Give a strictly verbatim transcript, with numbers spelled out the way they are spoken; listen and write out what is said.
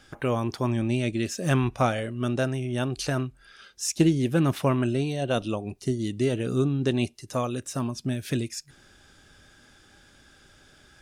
och Antonio Negris Empire, men den är ju egentligen skriven och formulerad långt tidigare under nittiotalet tillsammans med Felix.